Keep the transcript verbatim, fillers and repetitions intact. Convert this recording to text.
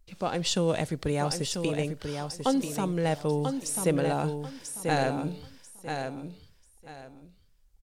But I'm sure everybody else is sure feeling everybody else is on feeling some level on some similar. Level, similar. Um, um, um,